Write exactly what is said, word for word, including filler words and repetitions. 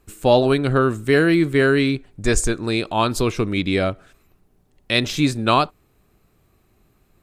following her very, very distantly on social media, and she's not